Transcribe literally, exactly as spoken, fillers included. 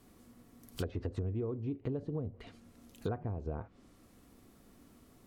La citazione di oggi è la seguente: la casa